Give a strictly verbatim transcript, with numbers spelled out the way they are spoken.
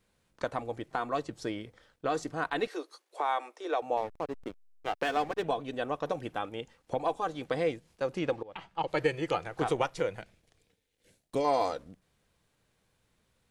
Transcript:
กระทำความผิดตามหนึ่งร้อยสิบสี่ หนึ่งร้อยสิบห้าอันนี้คือความที่เรามองข้อเท็จจริงแต่เราไม่ได้บอกยืนยันว่าเขาต้องผิดตามนี้ผมเอาข้อเท็จจริงไปให้เจ้าที่ตำรวจเอาประเด็นนี้ก่อนครับคุณสุวัฒน์เชิญครับก็